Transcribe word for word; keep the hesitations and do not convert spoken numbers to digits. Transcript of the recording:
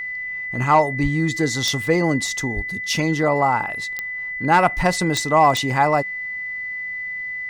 and how it will be used as a surveillance tool to change our lives. Not a pessimist at all, she highlights